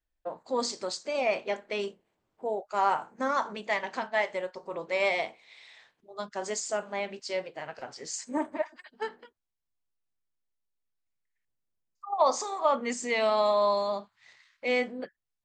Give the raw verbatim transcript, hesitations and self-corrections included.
講師としてやっていこうかな、みたいな考えてるところで、もうなんか絶賛悩み中みたいな感じです。そう、そうなんですよ。えー